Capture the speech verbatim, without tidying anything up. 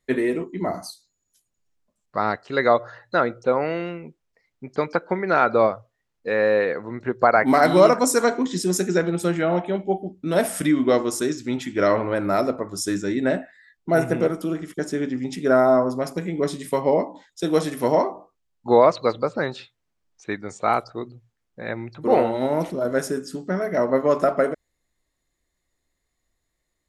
fevereiro e março. Ah, que legal. Não, então, então tá combinado, ó. É, eu vou me preparar aqui. Mas agora você vai curtir. Se você quiser vir no São João, aqui é um pouco. Não é frio igual a vocês, vinte graus não é nada para vocês aí, né? Mas a Uhum. temperatura aqui fica cerca de vinte graus. Mas para quem gosta de forró, você gosta de forró? Gosto, gosto bastante. Sei dançar, tudo. É muito bom. Pronto, aí vai ser super legal. Vai voltar para